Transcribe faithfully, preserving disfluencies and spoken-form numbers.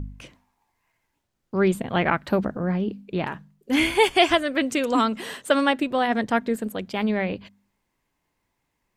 recent, like October, right? Yeah. It hasn't been too long. Some of my people I haven't talked to since like January.